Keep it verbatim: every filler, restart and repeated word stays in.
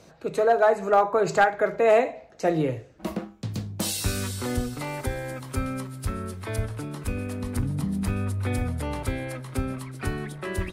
तो चलो guys vlog को स्टार्ट करते हैं, चलिए।